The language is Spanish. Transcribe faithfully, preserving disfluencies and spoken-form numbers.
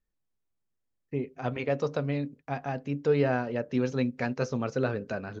Sí, a mis gatos también, a, a Tito y a, y a Tibers le encanta asomarse a las ventanas.